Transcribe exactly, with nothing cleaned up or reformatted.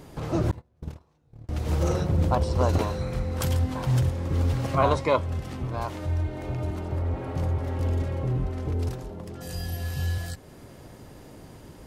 Punch his leg in. Alright, let's go. Nah.